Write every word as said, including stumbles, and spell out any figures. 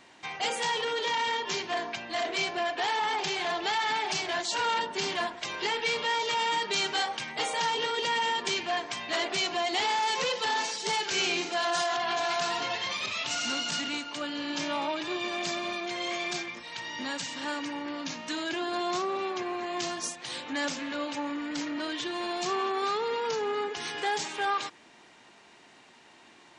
اسألوا لبيبة لبيبة باهرة ماهرة شاطرة لبيبة لبيبة اسألوا لبيبة لبيبة لبيبة لبيبة ندرك العلوم نفهم الدروس نبلغ النجوم تفرح